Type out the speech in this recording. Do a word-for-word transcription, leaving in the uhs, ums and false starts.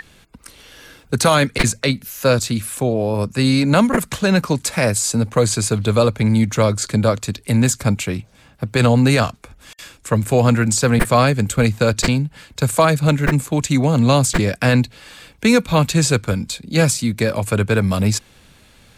The time is eight thirty-four. The number of clinical tests in the process of developing new drugs conducted in this country have been on the up, from four hundred seventy-five in twenty thirteen to five hundred forty-one last year. And being a participant, yes, you get offered a bit of money.